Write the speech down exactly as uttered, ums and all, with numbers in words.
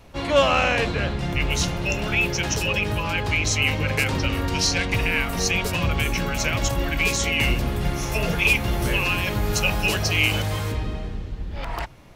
Good! It was forty to twenty-five V C U at halftime. The second half, Saint Bonaventure has outscored V C U forty-five to fourteen.